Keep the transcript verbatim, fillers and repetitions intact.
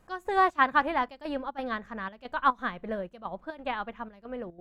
ก็เสื้อฉันคราวที่แล้วแกก็ยืมเอาไปงานคณะแล้วแกก็เอาหายไปเลยแกบอกว่าเพื่อนแกเอาไปทำอะไรก็ไม่รู้